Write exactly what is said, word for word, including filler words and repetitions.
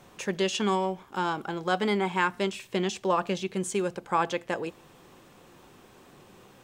traditional, um, an eleven and a half inch finished block, as you can see with the project that we